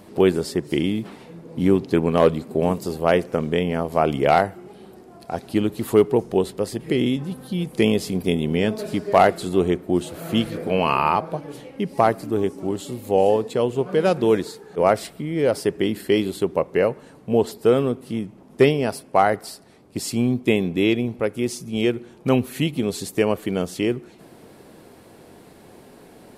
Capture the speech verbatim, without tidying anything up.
Depois da C P I, e o Tribunal de Contas vai também avaliar aquilo que foi proposto para a C P I, de que tem esse entendimento que partes do recurso fique com a A P A e parte do recurso volte aos operadores. Eu acho que a C P I fez o seu papel, mostrando que tem as partes que se entenderem para que esse dinheiro não fique no sistema financeiro